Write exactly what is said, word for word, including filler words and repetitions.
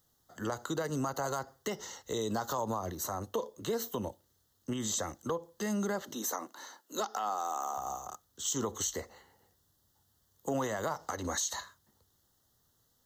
ラクダにまたがって、えー、中尾まわりさんとゲストのミュージシャン、ロッテングラフィティさんが収録して、オンエアがありました。